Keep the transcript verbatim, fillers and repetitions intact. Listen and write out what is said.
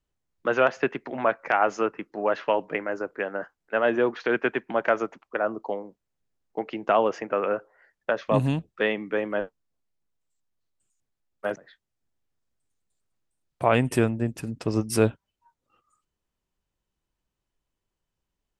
Mas eu acho que ter tipo uma casa, tipo, acho que vale bem mais a pena. Ainda mais eu gostaria de ter tipo uma casa tipo grande com, com quintal assim, tá, a ver? Acho que vale Uhum. bem, bem mais. mais. Pá, entendo, entendo o que estás a dizer.